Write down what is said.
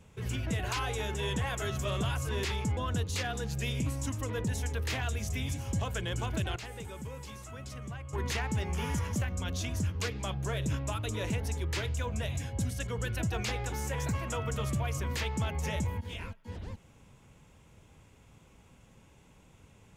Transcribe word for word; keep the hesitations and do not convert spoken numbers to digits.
Heat at higher than average velocity. Wanna challenge these two from the district of Cali Steves, huffing and puffing on having a boogie, squinching like we're Japanese. Stack my cheese, break my bread, bob in your head till you break your neck. Two cigarettes after make up sex, I can overdose twice and fake my death. Yeah.